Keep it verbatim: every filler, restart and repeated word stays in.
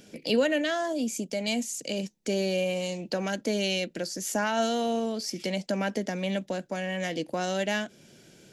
Y bueno, nada, y si tenés este tomate procesado, si tenés tomate también lo podés poner en la licuadora